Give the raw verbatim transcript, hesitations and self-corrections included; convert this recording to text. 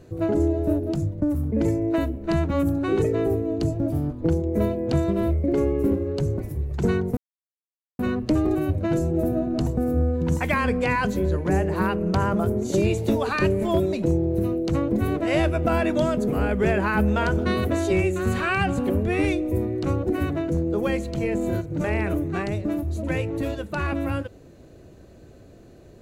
I got a gal, she's a red hot mama. She's too hot for me. Everybody wants my red hot mama, but she's as hot as can be. The way she kisses, man oh man, straight to the fire from the